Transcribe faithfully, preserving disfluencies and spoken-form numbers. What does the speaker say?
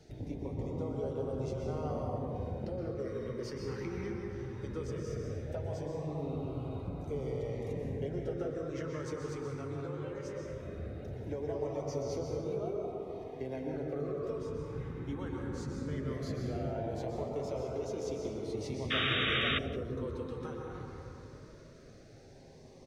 tipo escritorio, aire acondicionado, todo lo que, lo que se imagine. Entonces estamos en un, eh, en un total de un millón novecientos cincuenta mil dólares. Logramos la exención del I V A en algunos productos y bueno, menos la, los aportes a A B S sí que los hicimos también dentro del costo total.